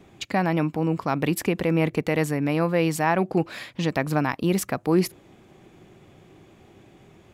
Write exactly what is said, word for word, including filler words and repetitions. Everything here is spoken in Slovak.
Na ňom ponúkla britskej premiérke Therese Mayovej záruku, že tzv. Írska poistka